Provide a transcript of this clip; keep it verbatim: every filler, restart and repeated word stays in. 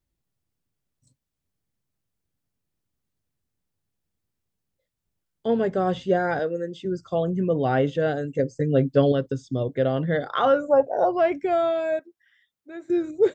Oh my gosh, yeah. And then she was calling him Elijah and kept saying like, "Don't let the smoke get on her." I was like, "Oh my God, this is."